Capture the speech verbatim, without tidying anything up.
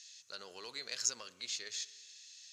לנוירולוגים איך זה מרגיש שיש